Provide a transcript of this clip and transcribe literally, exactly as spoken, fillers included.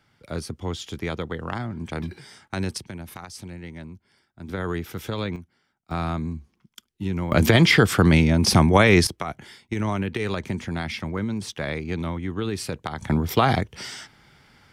as opposed to the other way around. And and it's been a fascinating and, and very fulfilling um, you know, adventure for me in some ways. But, you know, on a day like International Women's Day, you know, you really sit back and reflect.